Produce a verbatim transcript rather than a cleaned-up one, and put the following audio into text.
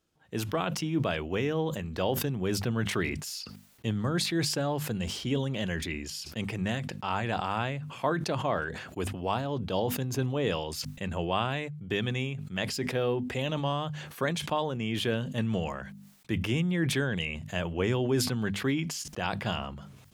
is brought to you by Whale and Dolphin Wisdom Retreats. Immerse yourself in the healing energies and connect eye to eye, heart to heart with wild dolphins and whales in Hawaii, Bimini, Mexico, Panama, French Polynesia, and more. Begin your journey at whale wisdom retreats dot com.